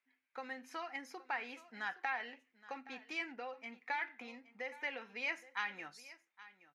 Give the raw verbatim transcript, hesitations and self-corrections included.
Comenzó en su país natal compitiendo en karting desde los diez años.